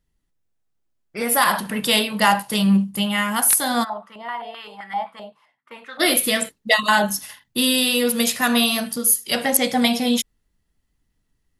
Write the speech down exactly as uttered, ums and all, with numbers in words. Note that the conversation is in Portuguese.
Exato, porque aí o gato tem, tem a ração, tem a areia, né? Tem, tem tudo isso, tem os gados e os medicamentos. Eu pensei também que a gente